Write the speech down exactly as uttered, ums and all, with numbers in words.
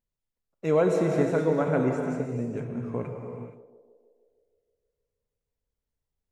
Igual sí, si es algo más realista, ser ninja, mejor.